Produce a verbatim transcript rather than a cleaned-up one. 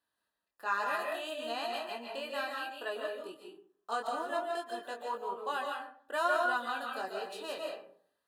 કારણ કે નેન એન્ટેનાની પ્રયુક્તિ અધોરક્ત ઘટકોનું પણ પ્રગ્રહણ કરે છે.